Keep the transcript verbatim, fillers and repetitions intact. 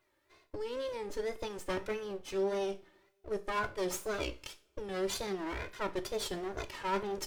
leaning into the things that bring you joy without this, like, notion or competition or, like, having to